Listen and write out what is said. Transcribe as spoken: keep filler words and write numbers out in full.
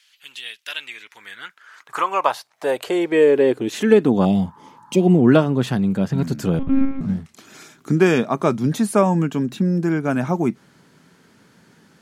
현재 다른 리그들 보면은 그런 걸 봤을 때 케이비엘의 그 신뢰도가 조금은 올라간 것이 아닌가 생각도 음. 들어요. 네. 근데 아까 눈치 싸움을 좀 팀들 간에 하고 있.